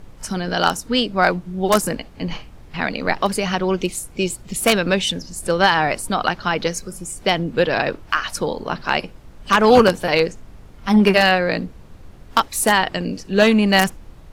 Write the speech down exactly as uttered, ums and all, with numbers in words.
on in the last week where I wasn't inherently re- obviously I had all of these these the same emotions were still there. It's not like I just was a Zen Buddha at all. Like I had all of those, anger and upset and loneliness